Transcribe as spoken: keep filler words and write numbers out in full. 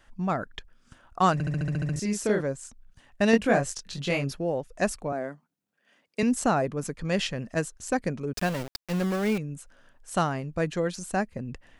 marked on sea service, and addressed to James Wolfe, Esquire. Inside was a commission as second lieutenant in the Marines, signed by George the Second